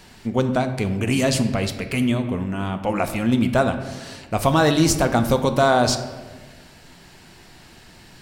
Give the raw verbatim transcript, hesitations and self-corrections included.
en cuenta que Hungría es un país pequeño con una población limitada. La fama de Liszt alcanzó cotas